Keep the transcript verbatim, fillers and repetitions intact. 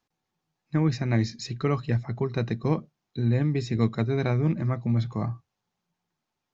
Neu izan naiz Psikologia fakultateko lehenbiziko katedradun emakumezkoa.